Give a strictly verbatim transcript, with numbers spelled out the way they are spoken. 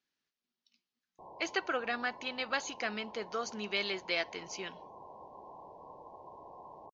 Este programa tiene básicamente dos niveles de atención.